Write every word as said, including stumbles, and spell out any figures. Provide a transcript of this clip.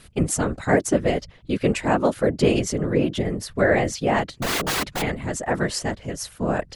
In some parts of it, you can travel for days in regions where as yet no white man has ever set his foot.